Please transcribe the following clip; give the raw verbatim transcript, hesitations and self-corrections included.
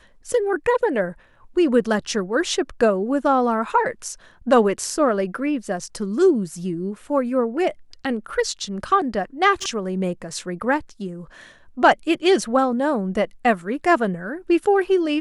"Señor Governor, we would let your worship go with all our hearts, though it sorely grieves us to lose you, for your wit and Christian conduct naturally make us regret you. But it is well known that every governor, before he leaves